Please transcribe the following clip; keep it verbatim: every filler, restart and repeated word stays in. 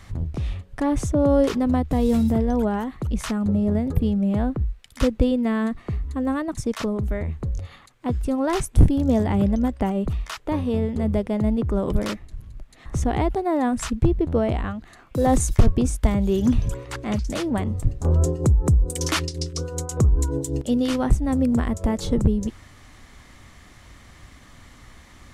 Kaso namatay yung dalawa, isang male and female, the day na nanganak si Clover. At yung last female ay namatay dahil nadaganan ni Clover. So eto na lang si Bibi Boy ang last puppy standing at naiwan. Iniiwasan naming ma-attach sa baby